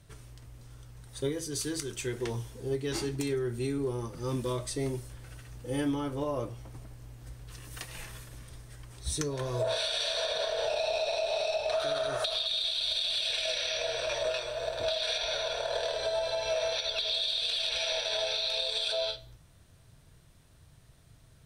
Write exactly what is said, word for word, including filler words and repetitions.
So I guess this is a triple. I guess it'd be a review, uh, unboxing, and my vlog. So, uh,